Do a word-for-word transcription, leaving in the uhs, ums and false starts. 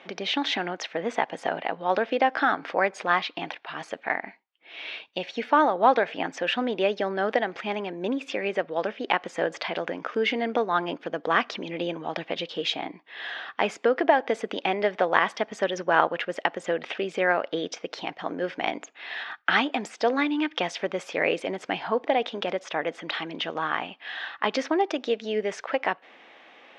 Additional show notes for this episode at waldorfy.com forward slash anthroposopher. If you follow Waldorfy on social media, you'll know that I'm planning a mini-series of Waldorfy episodes titled Inclusion and Belonging for the Black Community in Waldorf Education. I spoke about this at the end of the last episode as well, which was episode three oh eight, The Camp Hill Movement. I am still lining up guests for this series, and it's my hope that I can get it started sometime in July. I just wanted to give you this quick update